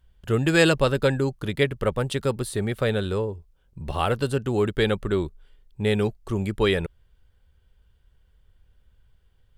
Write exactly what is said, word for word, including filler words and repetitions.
రెండువేల పదకొండు క్రికెట్ ప్రపంచకప్ సెమీఫైనల్లో భారత జట్టు ఓడిపోయినప్పుడు నేను కృంగిపోయాను.